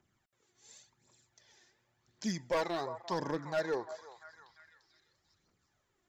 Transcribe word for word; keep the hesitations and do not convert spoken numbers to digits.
Ты баран, Тор Рагнарёк.